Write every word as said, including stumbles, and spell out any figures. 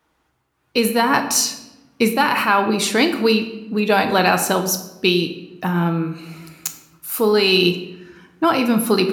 Is that is that how we shrink? We we don't let ourselves be um, fully, not even fully